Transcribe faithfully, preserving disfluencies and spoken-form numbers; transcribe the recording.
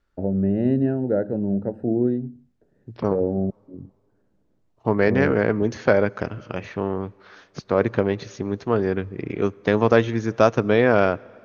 A Romênia é um lugar que eu nunca fui. Então, Então, Romênia eu, é é muito fera, cara. Acho um- historicamente assim muito maneiro. E eu tenho vontade de visitar também a